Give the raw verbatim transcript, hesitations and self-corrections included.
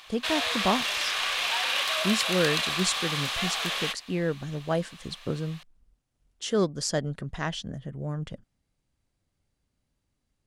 Take back the box." These words, whispered in the pastry cook's ear by the wife of his bosom, chilled the sudden compassion that had warmed him.